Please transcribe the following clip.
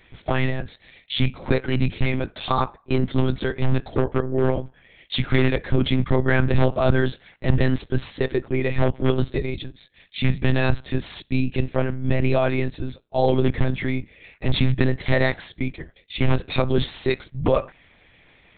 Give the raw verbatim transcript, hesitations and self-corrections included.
finance. She quickly became a top influencer in the corporate world. She created a coaching program to help others, and then specifically to help real estate agents. She's been asked to speak in front of many audiences all over the country, and she's been a TEDx speaker. She has published six books.